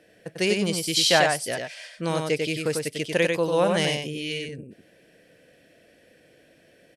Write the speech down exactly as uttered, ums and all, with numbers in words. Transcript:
Активність і щастя. Ну, от якихось такі три колони і